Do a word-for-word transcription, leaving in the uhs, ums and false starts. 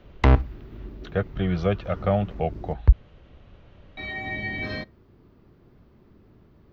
Как привязать аккаунт окко.